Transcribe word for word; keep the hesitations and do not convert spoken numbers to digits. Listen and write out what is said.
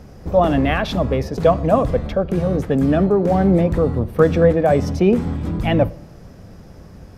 People on a national basis don't know it, but Turkey Hill is the number one maker of refrigerated iced tea and the